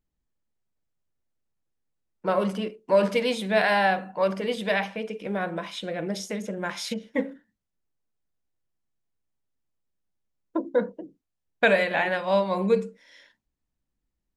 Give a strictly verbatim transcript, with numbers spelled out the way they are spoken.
ما قلتي ما قلتليش بقى ما قلتليش بقى حكايتك ايه مع المحشي، ما جبناش سيرة المحشي. ورق العنب اه موجود.